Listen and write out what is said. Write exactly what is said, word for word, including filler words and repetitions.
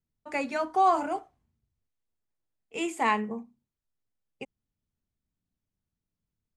que yo corro y salgo.